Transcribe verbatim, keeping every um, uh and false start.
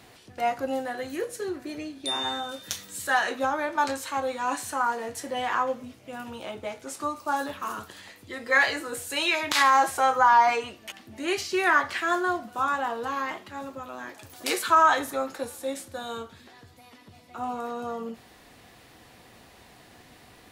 Back on another YouTube video. So if y'all read by the title, y'all saw that today I will be filming a back to school clothing haul. Your girl is a senior now, so like this year I kind of bought a lot, kind of bought a lot. This haul is going to consist of um